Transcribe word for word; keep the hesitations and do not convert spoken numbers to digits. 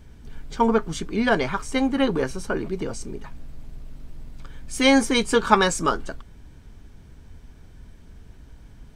천구백구십일 년에 학생들에 의해서 설립이 되었습니다. Since its commencement,